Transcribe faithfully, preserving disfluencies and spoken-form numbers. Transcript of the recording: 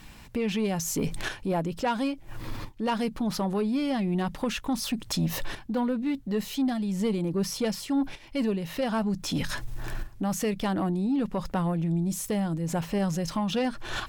P G A C, et a déclaré « La réponse envoyée a une approche constructive dans le but de finaliser les négociations et de les faire aboutir ». Nasser Kanani, le porte-parole du ministère des Affaires étrangères,